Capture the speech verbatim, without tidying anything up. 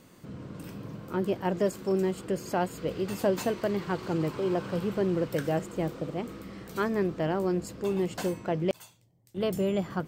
ಹಾಗೆ ಅರ್ಧ ಸ್ಪೂನಷ್ಟು ಸಾಸಿವೆ, ಇದು ಸ್ವಲ್ಪ ಸ್ವಲ್ಪನೇ ಹಾಕ್ಕೊಬೇಕು, ಇಲ್ಲ ಕಹಿ ಬಂದುಬಿಡುತ್ತೆ ಜಾಸ್ತಿ ಹಾಕಿದ್ರೆ. ಆನಂತರ ಒಂದು ಸ್ಪೂನಷ್ಟು ಕಡಲೆ ಕಡಲೆಬೇಳೆ ಹಾಕಿ